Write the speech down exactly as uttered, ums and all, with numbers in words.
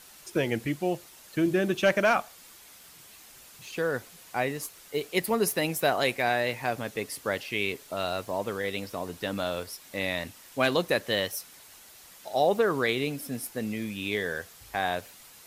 thing, and people tuned in to check it out. Sure. I just, it, it's one of those things that, like, I have my big spreadsheet of all the ratings and all the demos. And when I looked at this, all their ratings since the new year have